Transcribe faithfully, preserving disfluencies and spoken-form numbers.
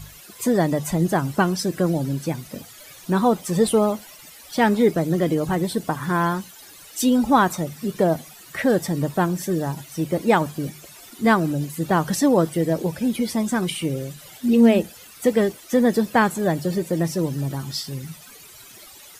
自然的成长方式跟我们讲的，然后只是说像日本那个流派就是把它精化成一个课程的方式啊，几个要点让我们知道。可是我觉得我可以去山上学，因为这个真的就是大自然，就是真的是我们的老师。